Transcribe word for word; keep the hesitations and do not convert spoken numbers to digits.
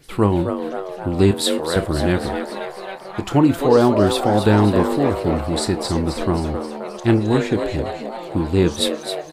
throne, who lives forever and ever. The twenty-four elders fall down before him who sits on the throne, and worship him who lives